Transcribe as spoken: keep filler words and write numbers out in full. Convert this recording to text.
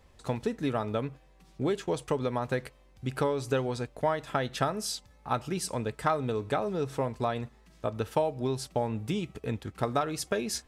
completely random, which was problematic because there was a quite high chance, at least on the Khalmyl Galmyl front line, that the Fob will spawn deep into Kaldari space,